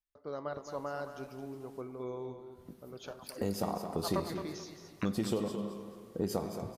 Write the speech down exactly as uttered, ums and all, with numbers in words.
da marzo a maggio, giugno, quello quando c'è. Esatto, sì, sì. Non si sono. Esatto.